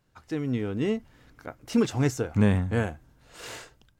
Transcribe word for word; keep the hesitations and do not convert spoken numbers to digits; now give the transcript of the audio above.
박재민 의원이 팀을 정했어요. 네. 예.